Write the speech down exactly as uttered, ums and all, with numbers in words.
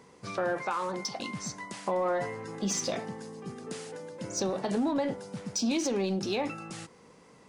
for Valentine's or Easter. So at the moment, to use a reindeer,